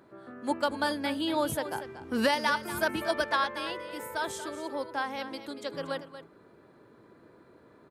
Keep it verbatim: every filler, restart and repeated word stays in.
मुकम्मल नहीं हो सका। वेल आप सभी को बता दें किस्सा शुरू होता है मिथुन चक्रवर्ती